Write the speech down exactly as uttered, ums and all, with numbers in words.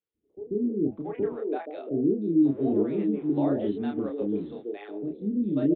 According to Rebecca, the wolverine is the largest member of the weasel family, but